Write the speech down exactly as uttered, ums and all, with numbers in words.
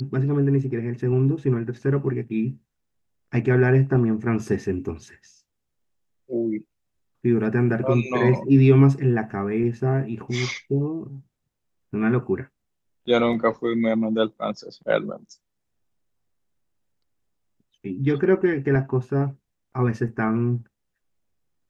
básicamente ni siquiera es el segundo, sino el tercero, porque aquí hay que hablar es también francés entonces. Uy, Figúrate andar no, con tres no, idiomas en la cabeza y justo, una locura. yo nunca fui muy amante del francés, realmente. Sí, yo creo que, que las cosas a veces están